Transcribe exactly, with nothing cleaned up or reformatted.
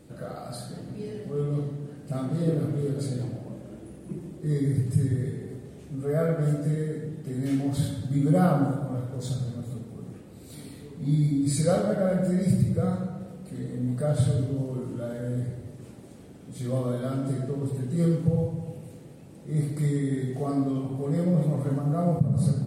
acá hace un pueblo, también las piedras en amor. Este, realmente tenemos, vibramos con las cosas de nuestro pueblo. Y se da una característica que en mi caso yo la he llevado adelante todo este tiempo, es que cuando nos ponemos, nos remangamos para hacer